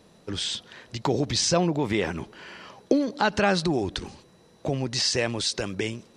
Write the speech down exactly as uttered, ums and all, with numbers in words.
de corrupção no governo, um atrás do outro, como dissemos também